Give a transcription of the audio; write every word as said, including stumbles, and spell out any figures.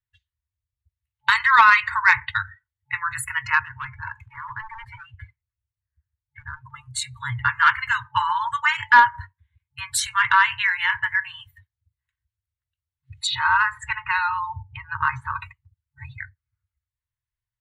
Under eye corrector. And we're just going to dab it like that. Now I'm going to take, and I'm going to blend. I'm not going to go all the way up into my eye area underneath. I'm just going to go in the eye socket right here.